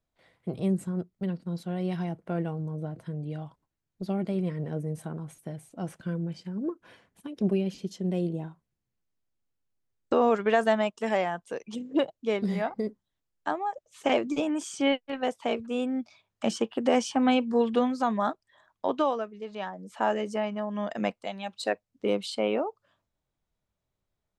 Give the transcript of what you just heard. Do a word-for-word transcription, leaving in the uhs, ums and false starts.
Hani insan bir noktadan sonra ya hayat böyle olmaz zaten diyor. Zor değil yani az insan, az ses, az karmaşa ama sanki bu yaş için değil ya. Doğru, biraz emekli hayatı gibi geliyor. Ama sevdiğin işi ve sevdiğin e, şekilde yaşamayı bulduğun zaman o da olabilir yani. Sadece hani onu emeklerini yapacak diye bir şey yok.